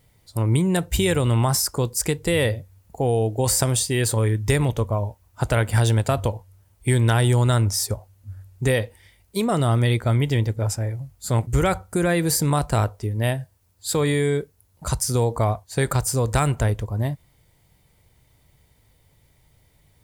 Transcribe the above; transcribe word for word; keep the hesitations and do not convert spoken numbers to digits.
そのみんなピエロのマスクをつけて、こうゴッサムシティでそういうデモとかを働き始めたという内容なんですよ。で、今のアメリカを見てみてくださいよ。そのブラックライブスマターっていうね、そういう活動家、そういう活動団体とかね、